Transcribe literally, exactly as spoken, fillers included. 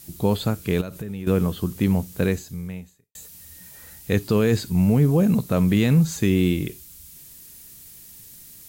cosa que él ha tenido en los últimos tres meses. Esto es muy bueno también si